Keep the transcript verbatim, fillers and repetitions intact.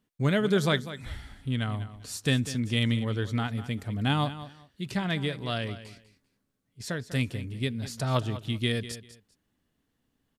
whenever there's like, you know, stints in gaming where there's not anything coming out, you kind of get like, you start thinking, you get nostalgic, you get,